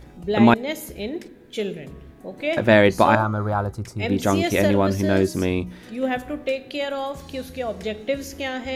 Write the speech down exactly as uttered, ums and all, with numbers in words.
Blindness in children. Okay. Varied, but so, I am a reality T V junkie. Anyone who knows me, you have to take care of कि उसके objectives क्या है.